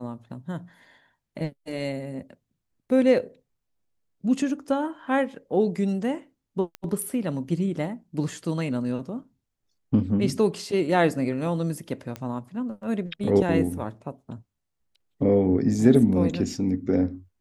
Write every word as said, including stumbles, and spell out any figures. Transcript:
falan filan. Ha. E, e, böyle bu çocuk da her o günde babasıyla mı biriyle buluştuğuna inanıyordu. Hı Ve hı. işte o kişi yeryüzüne geliyor, ona müzik yapıyor falan filan. Öyle bir hikayesi Oo. var, tatlı. Oo, Yani izlerim bunu spoiler. kesinlikle.